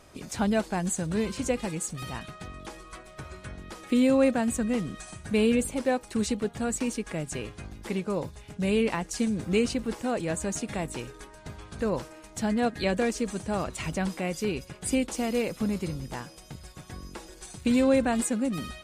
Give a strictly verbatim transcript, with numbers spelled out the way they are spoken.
저녁 방송을 시작하겠습니다. 브이오에이 방송은 매일 새벽 두 시부터 세 시까지, 그리고 매일 아침 네 시부터 여섯 시까지, 또 저녁 여덟 시부터 자정까지 세 차례 보내드립니다. 브이오에이 방송은